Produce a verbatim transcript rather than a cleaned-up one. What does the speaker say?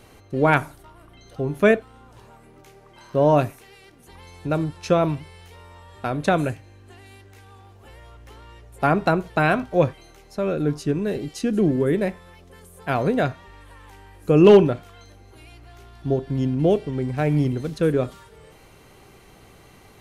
Wow, thốn phết. Rồi, năm trăm, tám trăm này, tám tám tám. Ôi, sao lại lực chiến này chưa đủ ấy này. Ảo thế nhỉ. Clone à. Một nghìn một và mình hai nghìn vẫn chơi được.